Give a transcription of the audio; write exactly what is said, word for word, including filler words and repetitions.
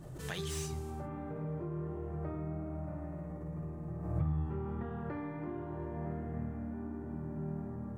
país.